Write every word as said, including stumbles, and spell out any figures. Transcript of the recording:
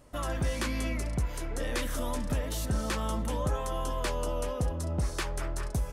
نمیخوام بشنوم برو